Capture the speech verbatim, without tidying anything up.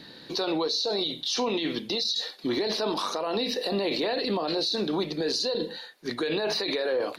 Tan wassa yettun ibedd-is mgal tameqqranit anagar imeɣnasen d wid mazal deg wannar tagara-ya.